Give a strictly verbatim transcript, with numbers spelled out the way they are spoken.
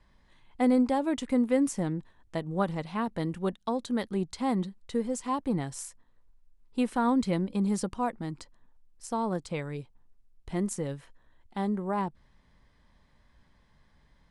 and endeavored to convince him that what had happened would ultimately tend to his happiness. He found him in his apartment, solitary, pensive, and rapt.